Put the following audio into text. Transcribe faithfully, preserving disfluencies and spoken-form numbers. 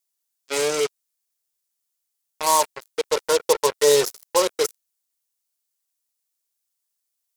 Eh, no, pues qué perfecto, porque se supone que